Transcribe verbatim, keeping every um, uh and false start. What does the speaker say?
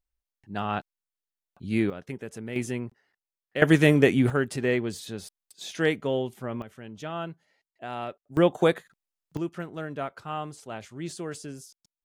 not you. I think that's amazing. Everything that you heard today was just straight gold from my friend John. Uh, real quick, blueprint learn dot com slash resources.